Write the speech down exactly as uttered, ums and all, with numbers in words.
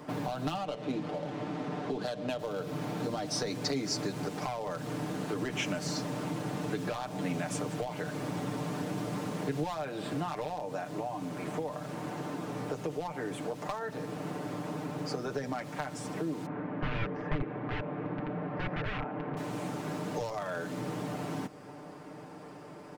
are not a people who had never, you might say, tasted the power, the richness, the godliness of water. It was not all that long before that the waters were parted so that they might pass through. Or